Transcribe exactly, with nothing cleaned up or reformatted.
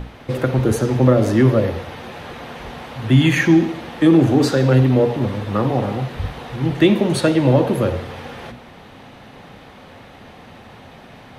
O que tá acontecendo com o Brasil, velho? Bicho, eu não vou sair mais de moto não, na moral. Não tem como sair de moto, velho.